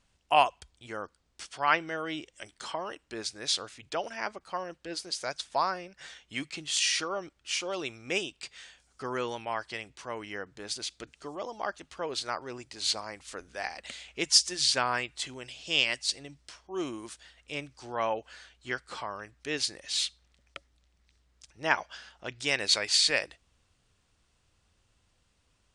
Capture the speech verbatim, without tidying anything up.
up your primary and current business, or if you don't have a current business, that's fine. You can sure surely make Guerrilla Marketing Pro your business, but Guerrilla Marketing Pro is not really designed for that. It's designed to enhance and improve and grow your current business. Now, again, as I said,